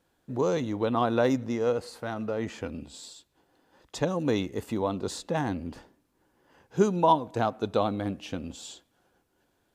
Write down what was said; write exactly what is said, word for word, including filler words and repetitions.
were you when I laid the earth's foundations? Tell me if you understand. Who marked out the dimensions?